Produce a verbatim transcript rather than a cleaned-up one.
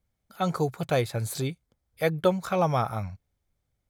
आंखौ फोथाय सानस्त्रि एकदम खालामा आं